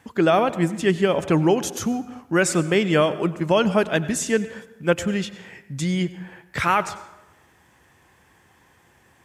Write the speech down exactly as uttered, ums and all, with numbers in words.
gelabert. Wir sind ja hier auf der Road to WrestleMania und wir wollen heute ein bisschen natürlich die Card